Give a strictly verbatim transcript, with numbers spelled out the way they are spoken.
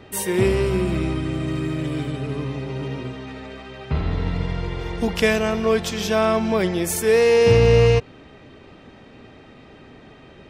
O que era noite já amanheceu.